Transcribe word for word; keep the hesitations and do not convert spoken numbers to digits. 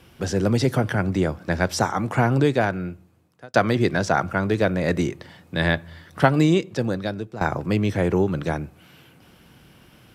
เปอร์เซ็นต์แล้วไม่ใช่ครั้งครั้งเดียวนะครับสามครั้งด้วยกันถ้าจำไม่ผิดนะสามครั้งด้วยกันในอดีตนะฮะครั้งนี้จะเหมือนกันหรือเปล่าไม่มีใครรู้เหมือนกัน